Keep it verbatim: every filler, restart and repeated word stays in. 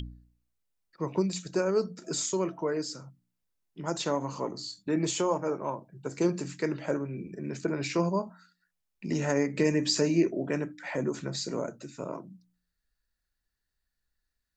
ما كنتش بتعرض الصوره الكويسه، ما حدش يعرفها خالص. لان الشهره فعلا، اه انت اتكلمت في جانب حلو، ان إن فعلا الشهره ليها جانب سيء وجانب حلو في نفس الوقت. ف